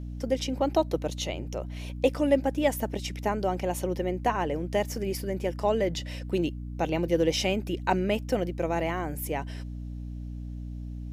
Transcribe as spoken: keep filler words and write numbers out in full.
del cinquantotto per cento, e con l'empatia sta precipitando anche la salute mentale. Un terzo degli studenti al college, quindi parliamo di adolescenti, ammettono di provare ansia.